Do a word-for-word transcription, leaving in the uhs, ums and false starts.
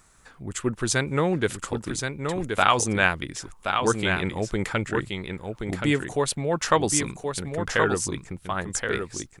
which would present no difficulty present no to a thousand navvies working navvies, in open country, working in open country, would be of course more troublesome, of course more comparatively confined comparatively space.